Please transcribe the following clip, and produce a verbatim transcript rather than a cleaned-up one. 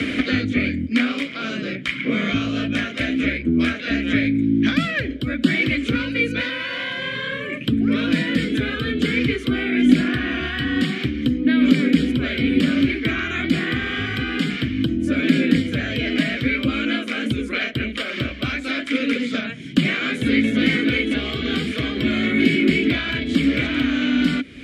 That drink, no other. We're all about that drink. What that drink? Hey! We're bringing trophies back. Go ahead and throw and drink is where it's at. No, we're just playing, you know you got our back. So here to tell you, every one of us is rapping from the box out to the shot. Yeah, our six man, they told us, don't worry, we got you.